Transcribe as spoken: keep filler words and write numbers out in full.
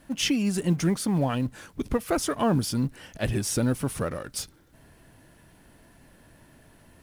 cheese and drink some wine with Professor Armisen at his Center for Fret Arts.